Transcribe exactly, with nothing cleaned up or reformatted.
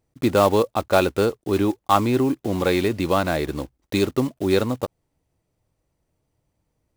പിതാവ് അക്കാലത്ത് ഒരു അമീറുൽ ഉംറയിലെ ദിവാനായിരുന്നു, തീർത്തും ഉയർന്ന